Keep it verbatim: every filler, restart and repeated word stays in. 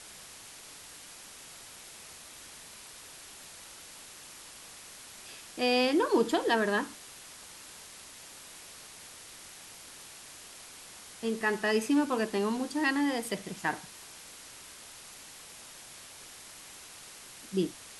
Eh, no mucho, la verdad. Encantadísima porque tengo muchas ganas de desestresarme. Dime.